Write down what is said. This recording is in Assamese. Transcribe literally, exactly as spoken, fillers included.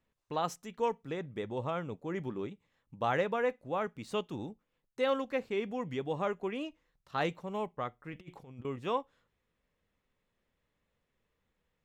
প্লাষ্টিকৰ প্লেট ব্যৱহাৰ নকৰিবলৈ বাৰে বাৰে কোৱাৰ পিছতো তেওঁলোকে সেইবোৰ ব্যৱহাৰ কৰি ঠাইখনৰ প্ৰাকৃতিক সৌন্দৰ্য